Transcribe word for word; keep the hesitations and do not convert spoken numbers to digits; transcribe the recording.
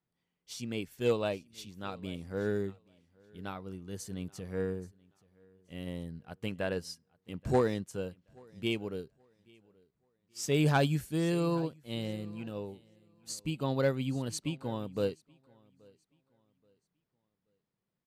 she may feel like she's not being heard. You're not really listening to her. And I think that it's important to be able to say how you feel and, you know, speak on whatever you want to speak on, but